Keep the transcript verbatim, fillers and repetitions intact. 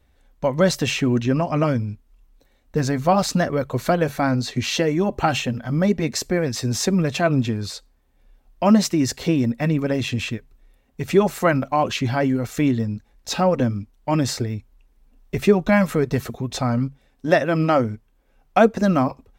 But rest assured, you're not alone. There's a vast network of fellow fans who share your passion and may be experiencing similar challenges. Honesty is key in any relationship. If your friend asks you how you are feeling, tell them honestly. If you're going through a difficult time, let them know. Opening up